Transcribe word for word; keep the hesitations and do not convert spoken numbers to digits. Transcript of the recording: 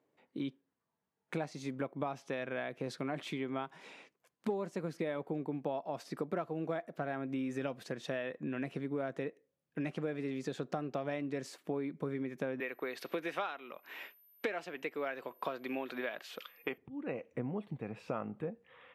i classici blockbuster che escono al cinema, forse questo è comunque un po' ostico, però comunque parliamo di The Lobster, cioè non è che vi guardate, non è che voi avete visto soltanto Avengers, poi, poi vi mettete a vedere questo, potete farlo, però sapete che guardate qualcosa di molto diverso. Eppure è molto interessante